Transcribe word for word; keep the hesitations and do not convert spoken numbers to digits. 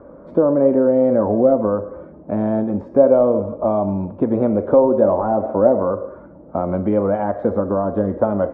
exterminator in or whoever, and instead of um, giving him the code that I'll have forever um, and be able to access our garage anytime I